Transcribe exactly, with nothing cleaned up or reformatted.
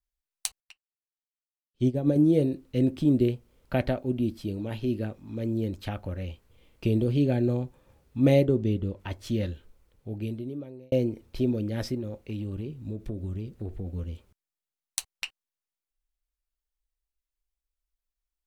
Higa manyien en kinde kata odiechieng' ma higa manyien chakore, kendo higano medo bedo achiel. Ogendini mang'eny timo nyasino e yore mopogore opogore.